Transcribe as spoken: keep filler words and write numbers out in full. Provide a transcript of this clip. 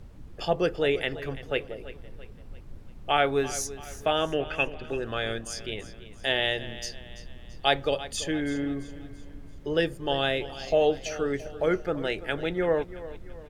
publicly and completely. I was far more comfortable in my own skin, and I got to live my whole truth openly. And when you're